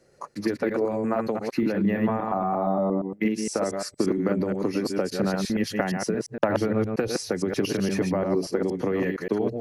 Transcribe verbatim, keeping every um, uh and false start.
gdzie tego na tą chwilę nie ma, a miejsca, z których będą korzystać nasi mieszkańcy. Także no, też z tego cieszymy się bardzo, z tego projektu.